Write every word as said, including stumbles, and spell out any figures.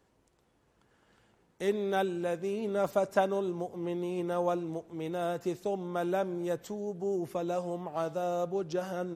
إن الذين فتنوا المؤمنين والمؤمنات ثم لم يتوبوا فلهم عذاب جهنم